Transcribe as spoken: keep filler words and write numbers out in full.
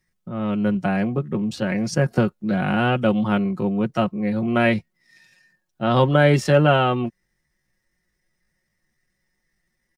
Ờ, nền tảng bất động sản xác thực đã đồng hành cùng với tập ngày hôm nay. À, hôm nay sẽ là